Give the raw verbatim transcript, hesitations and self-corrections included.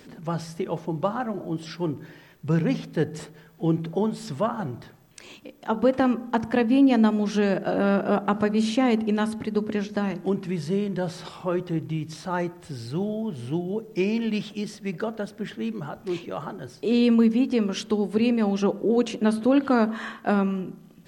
was die Offenbarung uns schon berichtet und uns warnt. Об этом Откровение нам уже äh, оповещает и нас предупреждает. Und wir sehen, dass heute die Zeit so, so ähnlich ist, wie Gott das beschrieben hat durch Johannes. И мы видим, что время уже очень настолько ähm,